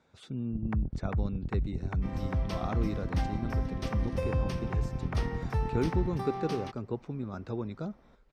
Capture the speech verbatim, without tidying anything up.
순자본 대비한 이 알오이라든지 이런 것들이 좀 높게 나오긴 했었지만 결국은 그때도 약간 거품이 많다 보니까